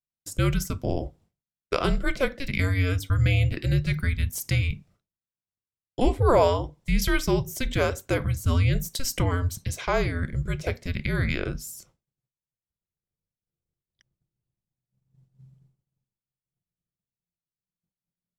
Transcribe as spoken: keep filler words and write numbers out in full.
is noticeable. The unprotected areas remained in a degraded state. Overall, these results suggest that resilience to storms is higher in protected areas.